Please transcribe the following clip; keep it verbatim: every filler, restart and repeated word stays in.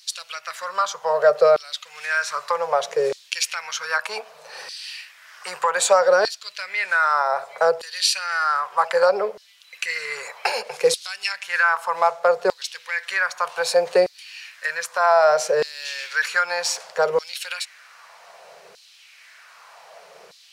esta plataforma, supongo que a todas las comunidades autónomas que, que estamos hoy aquí. Y por eso agradezco también a, a Teresa Baquedano que, que España quiera formar parte o que este puede, quiera estar presente en estas eh, regiones carboníferas.